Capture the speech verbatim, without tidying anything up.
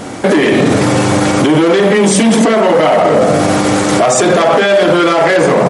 De donner une suite favorable à cet appel de la raison.